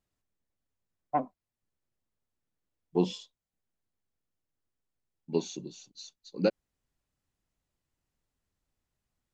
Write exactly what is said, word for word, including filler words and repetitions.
بص بص بص بص, بص.